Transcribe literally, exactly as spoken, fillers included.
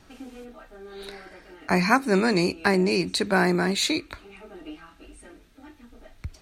I have the money I need to buy my sheep.